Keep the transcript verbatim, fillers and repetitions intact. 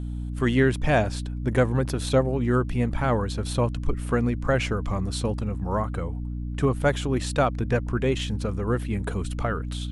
For years past, the governments of several European powers have sought to put friendly pressure upon the Sultan of Morocco to effectually stop the depredations of the Riffian coast pirates.